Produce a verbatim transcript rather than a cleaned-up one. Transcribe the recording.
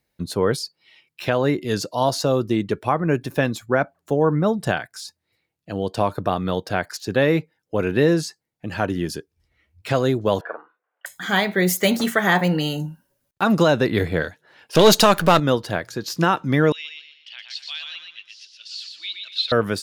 source. Kelly is also the Department of Defense rep for Miltax, and we'll talk about Miltax today, what it is, and how to use it. Kelly, welcome. Hi, Bruce. Thank you for having me. I'm glad that you're here. So let's talk about Miltax. It's not merely tax filing, it's a suite of services